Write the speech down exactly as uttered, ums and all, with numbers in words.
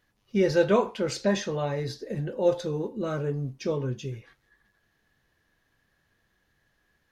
He is a doctor specialised in otolaryngology.